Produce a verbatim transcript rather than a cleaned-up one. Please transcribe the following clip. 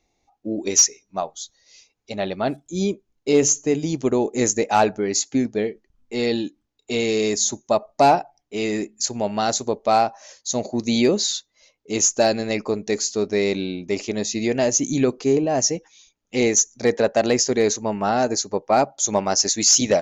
U S, mouse, en alemán. Y este libro es de Albert Spielberg. El, eh, su papá, eh, su mamá, su papá son judíos, están en el contexto del, del genocidio nazi, y lo que él hace es retratar la historia de su mamá, de su papá. Su mamá se suicida